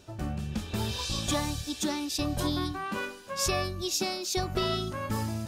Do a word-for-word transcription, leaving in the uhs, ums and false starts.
转一转身体，伸一伸手臂，